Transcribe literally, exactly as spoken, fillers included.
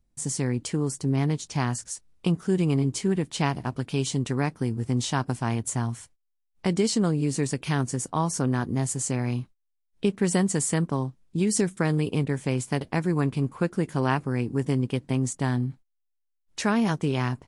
necessary tools to manage tasks, including an intuitive chat application directly within Shopify itself. Additional users' accounts is also not necessary. It presents a simple, user-friendly interface that everyone can quickly collaborate within to get things done. Try out the app.